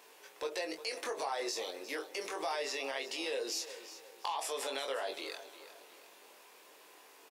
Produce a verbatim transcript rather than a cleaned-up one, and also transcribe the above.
But then improvising, you're improvising ideas off of another idea.